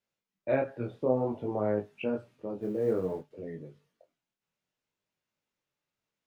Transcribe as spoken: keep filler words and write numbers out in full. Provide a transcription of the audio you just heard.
Add the song to my Just Brasileiro playlist.